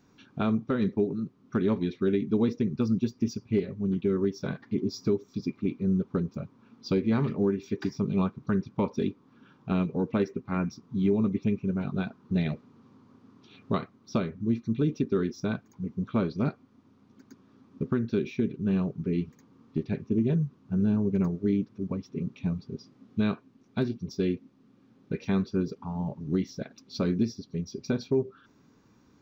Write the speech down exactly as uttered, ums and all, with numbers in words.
Um, very important, pretty obvious really, the waste ink doesn't just disappear when you do a reset, it is still physically in the printer. So if you haven't already fitted something like a printed potty um, or replaced the pads, you want to be thinking about that now. Right, so we've completed the reset, we can close that. The printer should now be detected again, and now we're going to read the waste ink counters. Now, as you can see, the counters are reset, so this has been successful.